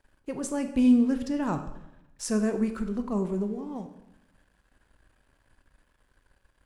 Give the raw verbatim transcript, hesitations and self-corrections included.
It was like being lifted up so that we could look over the wall.